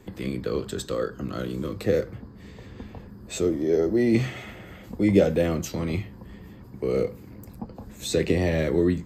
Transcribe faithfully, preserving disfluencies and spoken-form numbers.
thing though to start. I'm not even gonna cap. So yeah, we we got down twenty, but second half where we